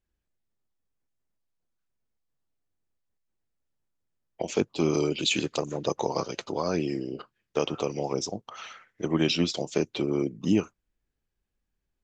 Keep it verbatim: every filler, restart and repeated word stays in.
En fait, euh, je suis totalement d'accord avec toi et tu as totalement raison. Je voulais juste en fait euh, dire